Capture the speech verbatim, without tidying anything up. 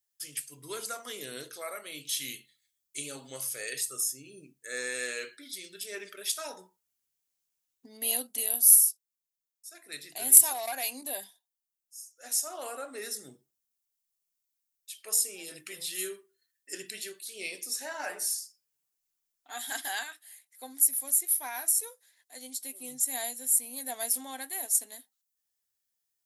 assim, tipo, duas da manhã, claramente em alguma festa, assim, é, pedindo dinheiro emprestado. Meu Deus. Você acredita nisso? Essa hora ainda? Essa hora mesmo. Tipo assim, Meu ele Deus. pediu ele pediu quinhentos reais. Ah, como se fosse fácil a gente ter quinhentos reais assim, ainda mais uma hora dessa, né?